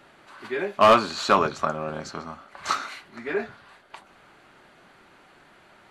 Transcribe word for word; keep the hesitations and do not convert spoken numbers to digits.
You get it? Oh, that was just a shell that just landed right next to us, huh? You get it?